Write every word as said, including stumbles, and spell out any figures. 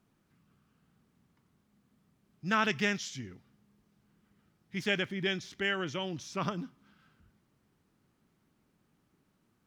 not against you. He said if he didn't spare his own son,